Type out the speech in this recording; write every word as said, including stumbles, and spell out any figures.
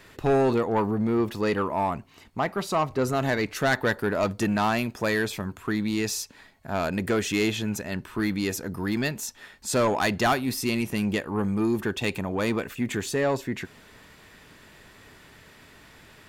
pulled or removed later on. Microsoft does not have a track record of denying players from previous uh, negotiations and previous agreements, so I doubt you see anything get removed or taken away, but future sales, future